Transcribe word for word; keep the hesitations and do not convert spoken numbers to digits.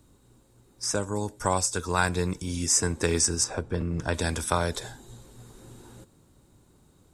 Several prostaglandin E synthases have been identified.